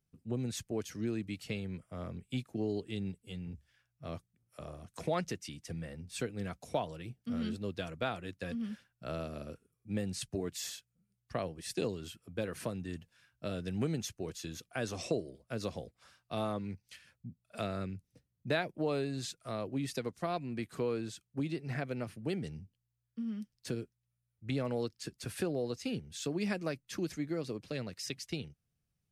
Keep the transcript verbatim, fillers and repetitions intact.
women's sports really became um, equal in in uh, uh, quantity to men, certainly not quality. Mm-hmm. Uh, there's no doubt about it that mm-hmm. uh, men's sports probably still is better funded uh, than women's sports is as a whole. As a whole, um, um, that was uh, we used to have a problem because we didn't have enough women mm-hmm. to be on all to, to fill all the teams. So we had like two or three girls that would play on like six teams.